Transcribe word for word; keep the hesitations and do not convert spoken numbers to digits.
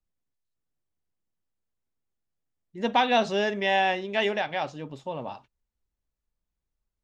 你这八个小时里面应该有两个小时就不错了吧？